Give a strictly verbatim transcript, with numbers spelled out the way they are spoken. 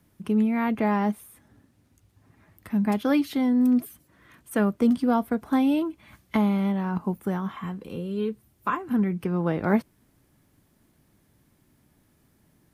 Give me your address. Congratulations. So thank you all for playing, and uh, hopefully I'll have a five hundred giveaway or